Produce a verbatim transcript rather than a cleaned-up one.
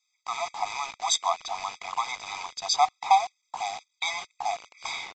또는 단문 오십 원, 장문 백 원이 드는 문자샵 팔 구일공